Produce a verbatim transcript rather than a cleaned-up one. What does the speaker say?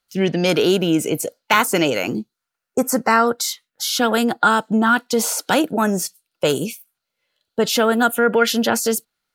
through the mid eighties. It's fascinating. It's about showing up not despite one's faith, but showing up for abortion justice